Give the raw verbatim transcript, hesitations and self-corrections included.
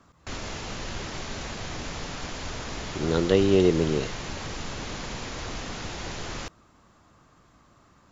Надоели мне.